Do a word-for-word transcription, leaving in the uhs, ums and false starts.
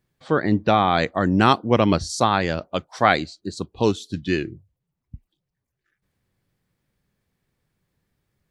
suffer and die are not what a Messiah, a Christ, is supposed to do.